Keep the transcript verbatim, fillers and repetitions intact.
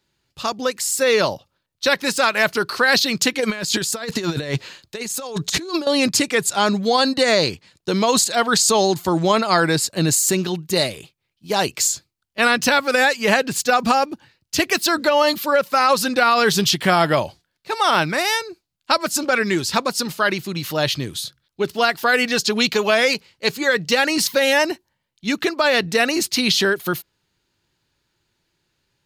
Public sale. Check this out. After crashing Ticketmaster's site the other day, they sold two million tickets on one day, the most ever sold for one artist in a single day. Yikes. And on top of that, you head to StubHub. Tickets are going for one thousand dollars in Chicago. Come on, man. How about some better news? How about some Friday Foodie Flash news? With Black Friday just a week away, if you're a Denny's fan, you can buy a Denny's t-shirt for